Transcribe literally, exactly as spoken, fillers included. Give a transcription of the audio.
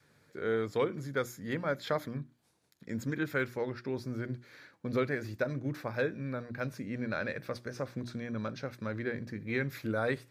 Äh, sollten sie das jemals schaffen, ins Mittelfeld vorgestoßen sind und sollte er sich dann gut verhalten, dann kannst du ihn in eine etwas besser funktionierende Mannschaft mal wieder integrieren. Vielleicht